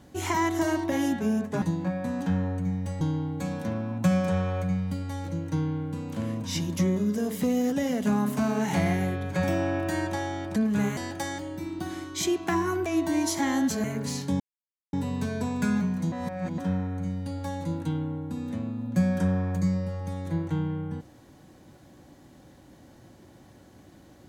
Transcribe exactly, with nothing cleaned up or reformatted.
Had her baby, but she drew the fillet off her head. She bound baby's hands, legs.